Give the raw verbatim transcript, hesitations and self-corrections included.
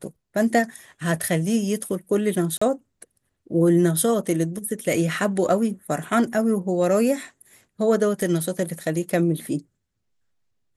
براحته. فانت هتخليه يدخل كل نشاط، والنشاط اللي تبص تلاقيه حبه قوي، فرحان قوي وهو رايح، هو دوت النشاط اللي تخليه يكمل فيه.